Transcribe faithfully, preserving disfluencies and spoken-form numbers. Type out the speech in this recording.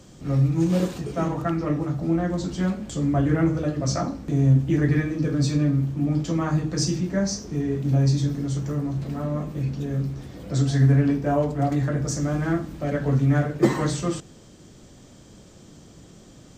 Los números que está arrojando algunas comunas de Concepción son mayores a los del año pasado eh, y requieren de intervenciones mucho más específicas eh, y la decisión que nosotros hemos tomado es que la subsecretaria del Estado va a viajar esta semana para coordinar esfuerzos